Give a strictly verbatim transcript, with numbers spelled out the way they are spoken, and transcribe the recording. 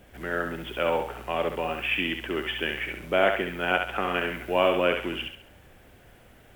Merriman's elk, Audubon sheep to extinction. Back in that time, wildlife was